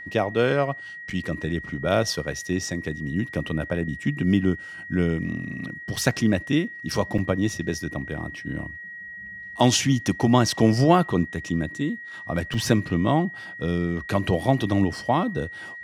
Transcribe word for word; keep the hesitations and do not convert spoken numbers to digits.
un quart d'heure, puis quand elle est plus basse, rester cinq à dix minutes quand on n'a pas l'habitude. Mais le, le, pour s'acclimater, il faut accompagner ces baisses de température. Ensuite, comment est-ce qu'on voit qu'on est acclimaté ? Ah ben, tout simplement, euh, quand on rentre dans l'eau froide,